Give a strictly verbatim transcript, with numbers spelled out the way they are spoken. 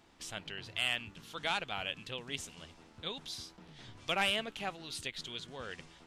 hunters and forgot about it until recently. Oops. But I am a Cavalier who sticks to his word.